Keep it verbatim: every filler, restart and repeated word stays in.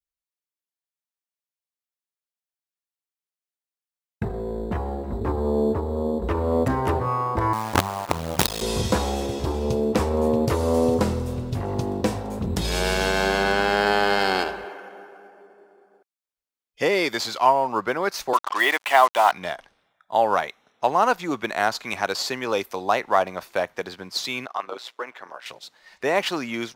Hey, this is Aaron Rabinowitz for Creative Cow dot net. Alright, a lot of you have been asking how to simulate the light riding effect that has been seen on those Sprint commercials. They actually use